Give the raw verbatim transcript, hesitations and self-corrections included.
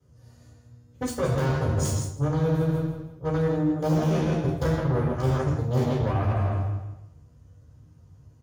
Here's what happens when I when I when I get the